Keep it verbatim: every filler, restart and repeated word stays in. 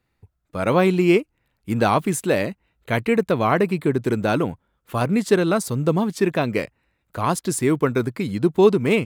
பரவாயில்லையே! இந்த ஆஃபீஸ்ல கட்டிடத்த வாடகைக்கு எடுத்திருந்தாலும் ஃபர்னிச்சர் எல்லாம் சொந்தமா வச்சிருக்காங்க, காஸ்ட் சேவ் பண்றதுக்கு இது போதுமே!